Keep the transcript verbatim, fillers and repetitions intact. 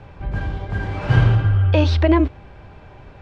Ich bin im